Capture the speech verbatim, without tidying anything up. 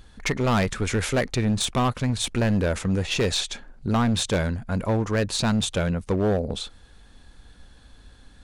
Electric light was reflected in sparkling splendour from the schist, limestone and old red sandstone of the walls.